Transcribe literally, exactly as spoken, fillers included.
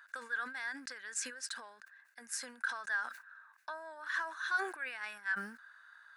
The little man did as he was told, and soon called out, "Oh, how hungry I am!"